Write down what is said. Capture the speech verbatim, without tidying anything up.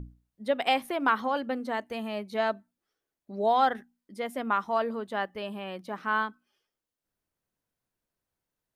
जब ऐसे माहौल बन जाते हैं, जब वॉर जैसे माहौल हो जाते हैं, जहाँ